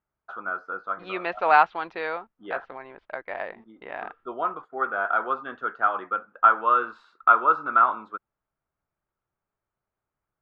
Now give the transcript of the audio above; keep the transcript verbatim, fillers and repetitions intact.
One I was, I was talking you about. You missed the last one too? Yeah. That's the one you missed. Okay. Yeah. The, the one before that, I wasn't in totality, but I was I was in the mountains with